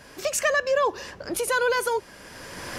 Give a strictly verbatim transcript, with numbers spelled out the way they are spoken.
Fix ka na, Biro! Si San wala sa